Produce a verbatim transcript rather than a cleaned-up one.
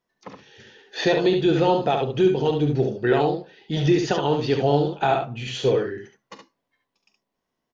Fermé devant par deux brandebourgs blancs, il descend environ à du sol.